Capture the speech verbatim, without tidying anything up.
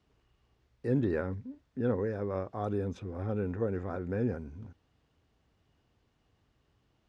India, you know, we have an audience of one hundred twenty-five million.